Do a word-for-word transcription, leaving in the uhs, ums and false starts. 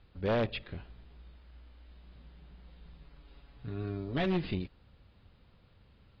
diabética. Hum, mas enfim.